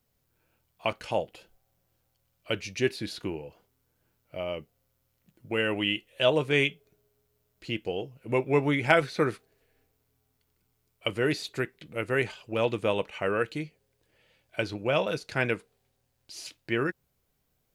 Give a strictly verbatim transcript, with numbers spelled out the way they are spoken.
a cult, a jiu-jitsu school, uh, where we elevate people, where we have sort of a very strict, a very well-developed hierarchy, as well as kind of spirit.